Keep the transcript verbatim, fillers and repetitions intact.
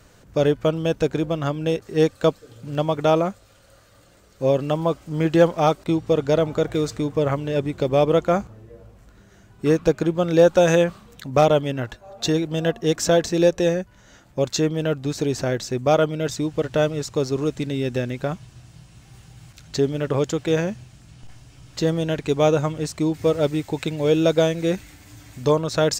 Fry pan में तकरीबन हमने एक कप नमक डाला और नमक मीडियम आग के ऊपर गर्म करके उसके ऊपर हमने अभी कबाब रखा। ये तकरीबन लेता है बारह मिनट। छः मिनट एक साइड से लेते हैं और छः मिनट दूसरी साइड से। बारह मिनट से ऊपर टाइम इसको ज़रूरत ही नहीं है देने का। छः मिनट हो चुके हैं। छः मिनट के बाद हम इसके ऊपर अभी कुकिंग ऑयल लगाएंगे। दोनों साइड